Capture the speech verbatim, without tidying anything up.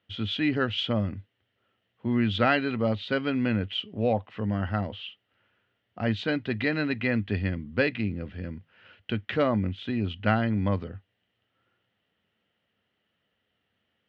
to see her son, who resided about seven minutes' walk from our house. I sent again and again to him, begging of him to come and see his dying mother.